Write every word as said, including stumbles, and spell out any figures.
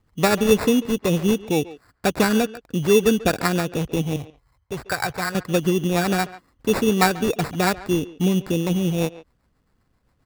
وادی سندھ کی تہذیب کو اچانک جوبن پر آنا کہتے ہیں۔ اس کا اچانک وجود میں آنا کسی مادی اسباب کی ممکن نہیں ہے۔